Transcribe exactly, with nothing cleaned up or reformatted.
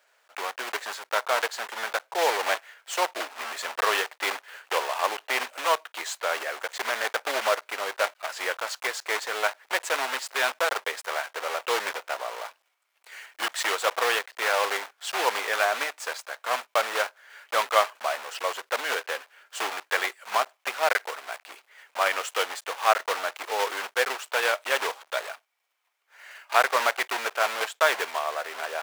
tuhatyhdeksänsataakahdeksankymmentäkolme Sopu-nimisen projektin, jolla haluttiin notkistaa jäykäksi menneitä puumarkkinoita asiakaskeskeisellä metsänomistajan tarpeista lähtevällä toimintatavalla. Yksi osa projektia oli Suomi elää metsästä -kampanja, jonka mainoslausetta myöten suunnitteli Matti Harkonmäki, mainostoimisto Harkonmäki Oy:n perustaja ja johtaja. Harkonmäki tunnetaan myös taidemaalarina ja